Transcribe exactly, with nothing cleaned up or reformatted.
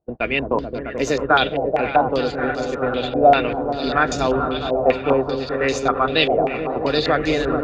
ayuntamiento es estar al tanto de los problemas que tienen los ciudadanos y más aún después de esta pandemia. Por eso aquí en el